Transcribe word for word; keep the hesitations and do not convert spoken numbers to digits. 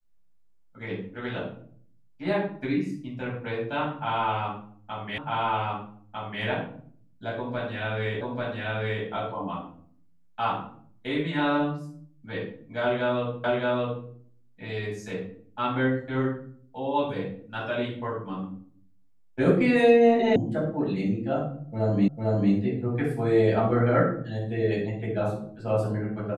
Ok, creo que ya. ¿Qué actriz interpreta a, a, a Mera, la compañera de Aquaman? A. Amy Adams. B. Gal Gadot. eh, C. Amber Heard. O D. Natalie Portman. Creo que mucha polémica realmente. Creo que fue Amber Heard en este, en este caso. Esa va a ser mi respuesta.